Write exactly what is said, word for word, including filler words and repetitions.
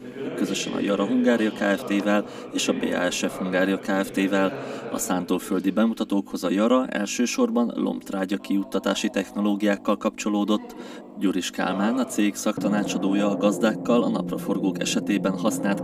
Közösen a Jara Hungária Kft-vel és a bé á es ef Hungária Kft-vel. A szántóföldi bemutatókhoz a Jara elsősorban lombtrágya kijuttatási technológiákkal kapcsolódott. Gyuris Kálmán, a cég szaktanácsadója a gazdákkal a napraforgók esetében használt